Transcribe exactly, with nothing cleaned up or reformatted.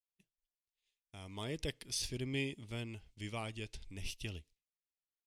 Majetek z firmy ven vyvádět nechtěli.